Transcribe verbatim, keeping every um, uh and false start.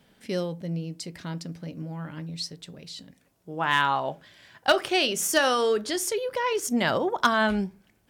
feel the need to contemplate more on your situation. Wow. Okay, so just so you guys know, um,